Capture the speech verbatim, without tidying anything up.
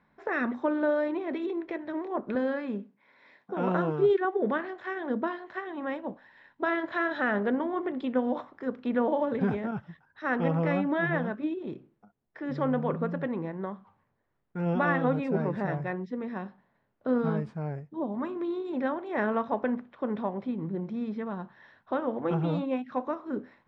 สาม คนเลยเนี่ย ได้ยินกันทั้งหมดเลย บเอกว่า "อ้าว พี่ ออ แล้วหมู่บ้านข้าง" หรือบ้านข้าง ๆ มีไหม? บอกบ้านข้าง ๆ ห่างกันนู่นเป็นกิโล เกือบกิโล อะไรอย่างเงี้ย ห่างกันไกลอะฮะ มากอะพี่ คือๆ อืชนบทเขาจะเป็นอย่างม งั้นเนาะ เออ บ้านเขาจะอๆ ใยู่หช่ ่าง ๆ กัน ๆ ใช่ไหมคะ เออ ใช่ ๆ เขาบอกว่า "ไม่มี" แล้วเนี่ย แล้วเขาเป็นคนท้องถิ่นพื้นที่ ใช่เปล่าคะ เขาเลยบอกว่า "ไมอ่ะฮไม่มีะ ไง" เขาก็คือ